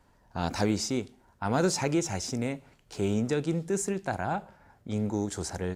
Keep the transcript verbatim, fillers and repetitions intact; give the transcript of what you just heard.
아, 다윗이 아마도 자기 자신의 개인적인 뜻을 따라 인구 조사를